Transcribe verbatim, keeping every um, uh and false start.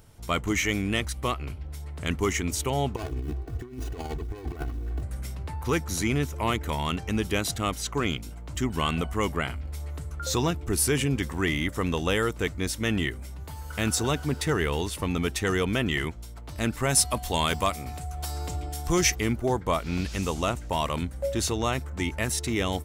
by pushing Next button and push Install button to install the program. Click Zenith icon in the desktop screen to run the program. Select Precision Degree from the Layer Thickness menu and select Materials from the Material menu and press Apply button. Push Import button in the left bottom to select the S T L